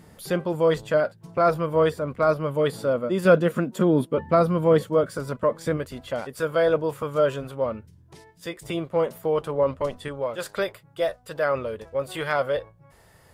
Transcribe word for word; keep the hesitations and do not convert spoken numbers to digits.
Simple Voice Chat, Plasma Voice, and Plasma Voice Server. These are different tools, but Plasma Voice works as a proximity chat. It's available for versions one, sixteen point four to one point two one. Just click Get to download it. Once you have it,